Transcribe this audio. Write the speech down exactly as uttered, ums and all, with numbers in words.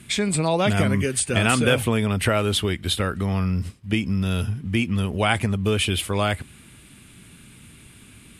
and all that um, kind of good stuff. And I'm so. definitely going to try this week to start going beating the beating the whacking the bushes for lack of